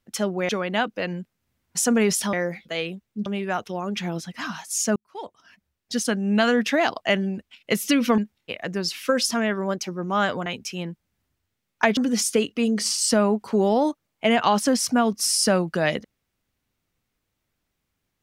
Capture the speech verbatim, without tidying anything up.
to where join up. And somebody was telling her, they told me about the long trail. I was like, oh, it's so cool. Just another trail. And it's through from, it was the first time I ever went to Vermont when I was nineteen. I remember the state being so cool. And it also smelled so good.